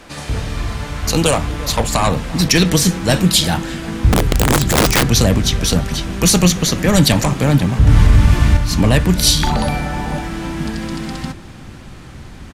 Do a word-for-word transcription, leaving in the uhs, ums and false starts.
真的了，超杀人！这绝对不是来不及啊！绝对不是来不及，不是来不及，不是不是不是，不要乱讲话，不要乱讲话，什么来不及？